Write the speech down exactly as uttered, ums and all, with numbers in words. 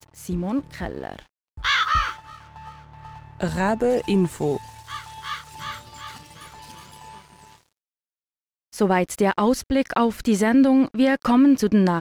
Simon Keller. Rabe-Info. Soweit der Ausblick auf die Sendung. Wir kommen zu den